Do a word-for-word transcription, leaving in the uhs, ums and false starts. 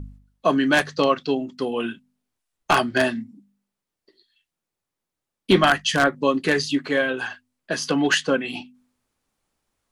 ami megtartónktól. Amen. Imádságban kezdjük el ezt a mostani